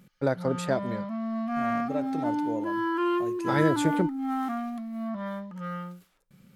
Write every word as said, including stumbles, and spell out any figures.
alakalı bir şey yapmıyor. Ha, bıraktım artık o alanı. Aynen çünkü